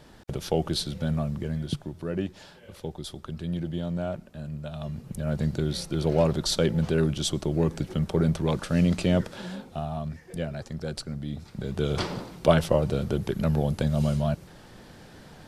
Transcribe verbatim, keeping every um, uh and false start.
The focus has been on getting this group ready. The focus will continue to be on that, and um, you know, I think there's there's a lot of excitement there just with the work that's been put in throughout training camp. Um, yeah, and I think that's going to be the, the by far the the number one thing on my mind.